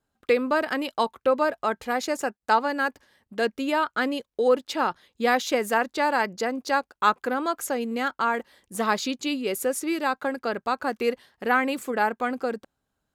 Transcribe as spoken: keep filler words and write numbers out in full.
सप्टेंबर आनी ऑक्टोबर अठराशें सत्तावनांत दतिया आनी ओरछा ह्या शेजारच्या राज्यांच्या आक्रमक सैन्यां आड झांसीची येसस्वी राखण करपाखातीर राणी फुडारपण करता.